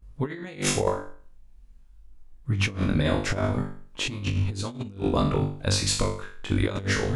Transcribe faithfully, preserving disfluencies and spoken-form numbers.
What are you waiting for? Rejoined the male traveler, changing his own little bundle as he spoke to the other shoulder.